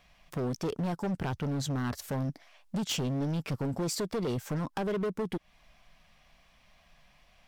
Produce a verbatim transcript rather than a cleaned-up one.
nipote mi ha comprato uno smartphone, dicendomi che con questo telefono avrebbe potuto